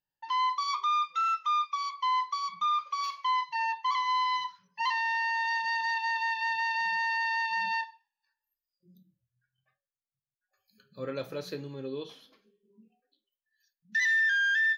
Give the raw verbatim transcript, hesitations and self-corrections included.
Ahora la frase número dos.